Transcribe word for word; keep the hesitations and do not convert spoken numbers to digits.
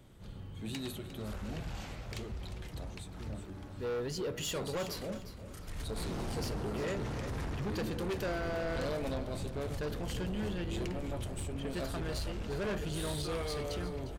Fusil destructeur. Non. Putain, je sais plus. Bah, vas-y, appuie sur droite. Ça c'est ça c'est ok. Du coup t'as fait tomber ta... Ouais, mon arme principale. Ta tronçonneuse, elle est où? J'ai peut-être ramassé. Va la fusil lanceur, ça tient.